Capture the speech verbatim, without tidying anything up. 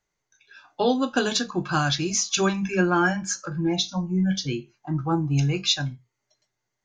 All the political parties joined the Alliance of National Unity and won the election.